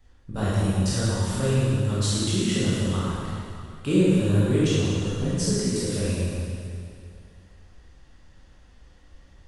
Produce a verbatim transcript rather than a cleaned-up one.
by the internal frame and constitution of the mark, give an original propensity to fame.